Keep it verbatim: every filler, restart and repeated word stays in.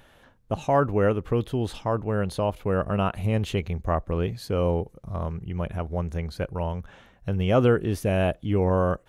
The hardware, the Pro Tools hardware and software are not handshaking properly, so um, you might have one thing set wrong. And the other is that your